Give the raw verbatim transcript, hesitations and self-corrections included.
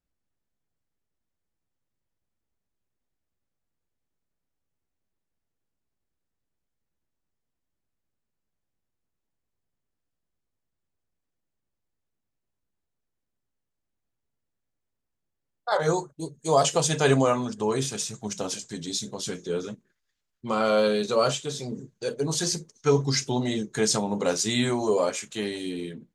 Cara, eu, eu, eu acho que eu aceitaria morar nos dois, se as circunstâncias pedissem, com certeza. Mas eu acho que, assim, eu não sei se pelo costume crescemos no Brasil, eu acho que.